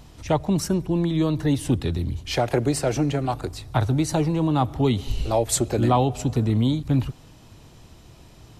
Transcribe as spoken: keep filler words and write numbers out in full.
Și acum sunt un milion trei sute de mii. Și ar trebui să ajungem la câți? Ar trebui să ajungem înapoi la opt sute de mii, la opt sute de mii pentru